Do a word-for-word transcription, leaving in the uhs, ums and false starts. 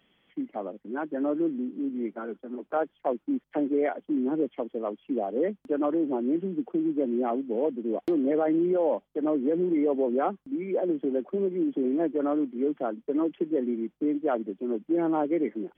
ရှိထားပါတယ်ခင်ဗျာကျွန်တော်တို့လူဦးရေကတော့ကျွန်တော်က၆စီးဆန်ခဲ့အစီ၅၆ဆယ်လောက်ရှိပါတယ်ကျွန်တော်တို့ကငင်းသူခွင့်ပြုချက်မရဘူးပေါ့သူတို့ကနေပိုင်းကြီးရောကျွန်တော်ရဲမှုတွေရောပေါ့ဗျာဒီအဲ့လိုဆိုလဲခွင့်မပြုဆိုရင်လည်းကျွန်တော်တို့ဒီဥစ္စာကျွန်တော်ဖြစ်တဲ့လေးတွေပြင်းပြပြီးတော့ကျွန်တော်ပြန်လာခဲ့တယ်ခင်ဗျာ